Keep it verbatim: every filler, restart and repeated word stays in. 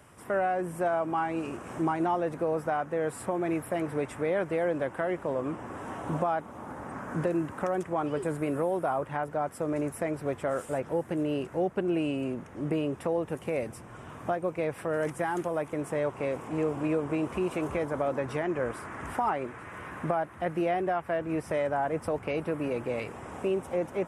As far as uh, my, my knowledge goes, that there are so many things which were there in the curriculum, but the current one which has been rolled out has got so many things which are like openly openly being told to kids. Like, okay, for example, I can say, okay, you, you've been teaching kids about the genders, fine, but at the end of it you say that it's okay to be a gay. Means it, it